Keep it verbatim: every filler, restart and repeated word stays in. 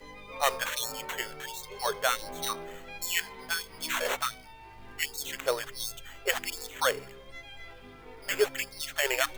of the fleet to, to support guns, you know, in the system. And each utility is being afraid. Because people are standing up